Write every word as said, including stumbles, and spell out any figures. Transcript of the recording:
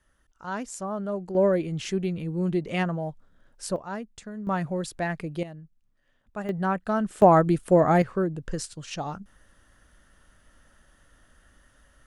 I saw no glory in shooting a wounded animal, so I turned my horse back again, but had not gone far before I heard the pistol shot.